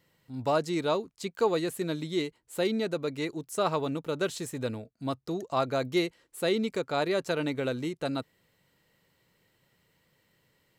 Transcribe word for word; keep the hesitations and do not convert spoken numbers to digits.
ಬಾಜಿ ರಾವ್ ಚಿಕ್ಕ ವಯಸ್ಸಿನಲ್ಲಿಯೇ ಸೈನ್ಯದ ಬಗ್ಗೆ ಉತ್ಸಾಹವನ್ನು ಪ್ರದರ್ಶಿಸಿದನು ಮತ್ತು ಆಗಾಗ್ಗೆ ಸೈನಿಕ ಕಾರ್ಯಾಚರಣೆಗಳಲ್ಲಿ ತನ್ನ